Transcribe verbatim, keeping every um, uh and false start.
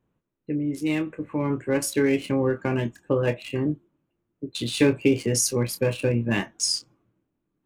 The museum performed restoration work on its collection, which it showcases for special events.